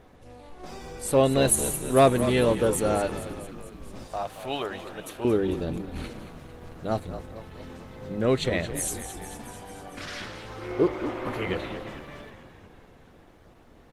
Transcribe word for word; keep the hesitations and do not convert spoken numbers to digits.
So unless Rob and Neil does uh, uh foolery, commits foolery, then nothing. No chance. Oop, okay, good.